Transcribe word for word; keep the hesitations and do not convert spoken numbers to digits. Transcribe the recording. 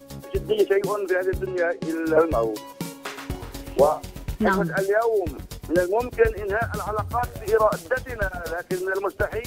جدي شيء في هذه الدنيا إلا الموت. وأجل اليوم من الممكن إنهاء العلاقات بإرادتنا، لكن من المستحيل